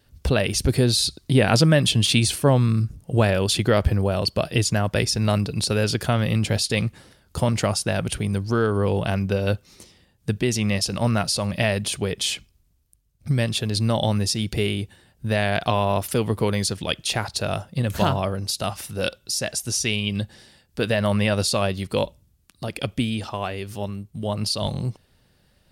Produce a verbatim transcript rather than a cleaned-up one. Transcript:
place because, yeah, as I mentioned, she's from Wales. She grew up in Wales, but is now based in London. So there's a kind of interesting contrast there between the rural and the the busyness. And on that song Edge, which I mentioned is not on this E P, there are field recordings of like chatter in a bar huh. and stuff that sets the scene. But then on the other side, you've got like a beehive on one song.